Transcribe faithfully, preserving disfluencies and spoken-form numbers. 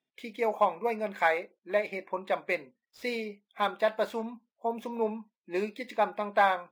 ที่เกี่ยวข้องด้วยเงื่อนไขและเหตุผลจําเป็น สี่ ห้ามจัดประชุมโฮมชุมนุมหรือกิจกรรมต่าง